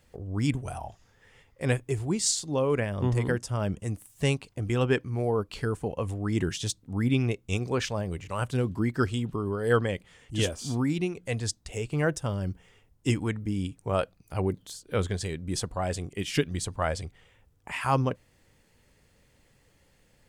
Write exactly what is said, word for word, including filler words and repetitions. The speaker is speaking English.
read well. And if, if we slow down, mm-hmm. take our time, and think and be a little bit more careful of readers, just reading the English language. You don't have to know Greek or Hebrew or Aramaic. Just yes. reading and just taking our time, it would be, well, I would, I was going to say it would be surprising. It shouldn't be surprising how much